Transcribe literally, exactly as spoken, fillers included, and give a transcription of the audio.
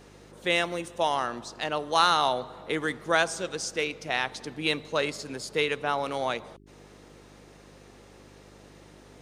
family farms and allow a regressive estate tax to be in place in the state of Illinois.